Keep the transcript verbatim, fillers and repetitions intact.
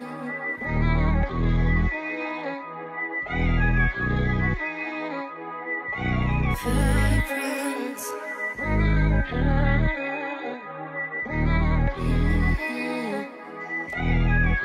Fragrance.